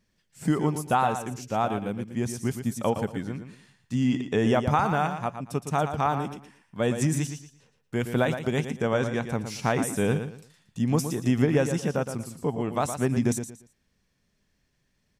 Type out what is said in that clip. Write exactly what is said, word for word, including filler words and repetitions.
für uns da ist im Stadion, damit wir Swifties auch happy sind. Die äh, Japaner hatten total Panik, weil sie sich vielleicht berechtigterweise gedacht haben, scheiße, die, muss, die will ja sicher da zum Super Bowl, was, wenn die das